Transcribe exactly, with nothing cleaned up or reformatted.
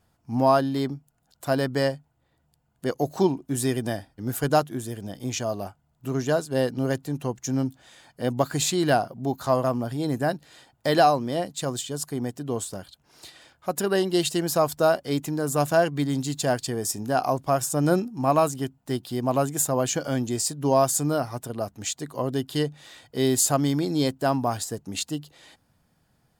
muallim, talebe ve okul üzerine, müfredat üzerine inşallah duracağız ve Nurettin Topçu'nun e, bakışıyla bu kavramları yeniden ele almaya çalışacağız kıymetli dostlar. Hatırlayın, geçtiğimiz hafta eğitimde zafer bilinci çerçevesinde Alparslan'ın Malazgirt'teki Malazgirt Savaşı öncesi duasını hatırlatmıştık. Oradaki e, samimi niyetten bahsetmiştik.